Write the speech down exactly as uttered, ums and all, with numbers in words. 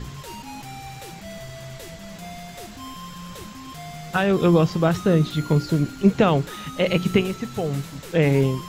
Ah, eu, eu gosto bastante de consumir. Então, é, é que tem esse ponto. É,